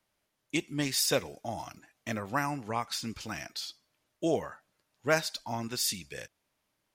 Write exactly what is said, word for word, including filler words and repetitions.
It may settle on and around rocks and plants, or rest on the seabed.